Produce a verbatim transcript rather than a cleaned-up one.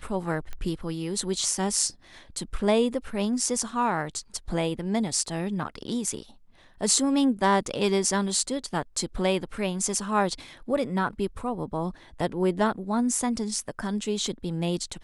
proverb people use which says, "To play the prince is hard, to play the minister not easy." Assuming that it is understood that to play the prince is hard, would it not be probable that with that one sentence the country should be made to